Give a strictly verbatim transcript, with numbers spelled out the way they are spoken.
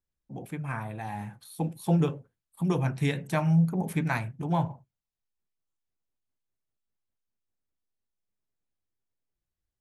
Bộ phim hài là không không được không được hoàn thiện trong cái bộ phim này đúng không?